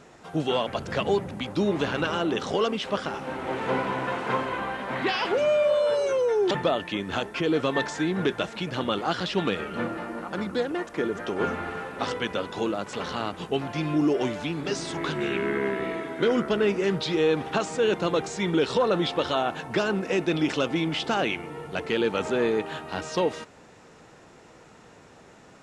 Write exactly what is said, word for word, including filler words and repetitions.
ובו הרפתקאות, בידור והנאה לכל המשפחה. יאהו! ברקין, הכלב המקסים בתפקיד המלאך השומר. אני באמת כלב טוב, אך בדרכו להצלחה עומדים מולו אויבים מסוכנים. מאולפני אם ג'י אם, הסרט המקסים לכל המשפחה, גן עדן לכלבים שתיים. לכלב הזה, הסוף